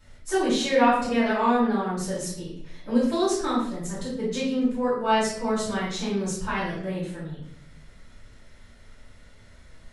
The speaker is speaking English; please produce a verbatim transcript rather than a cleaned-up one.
So we sheered off together, arm in arm, so to speak, and with fullest confidence I took the jigging port-wise course my shameless pilot laid for me.